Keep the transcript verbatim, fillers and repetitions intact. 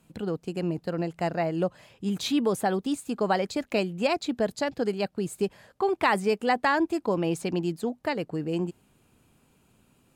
prodotti che mettono nel carrello. Il cibo salutistico vale circa il dieci per cento degli acquisti, con casi eclatanti come i semi di zucca, le cui vendite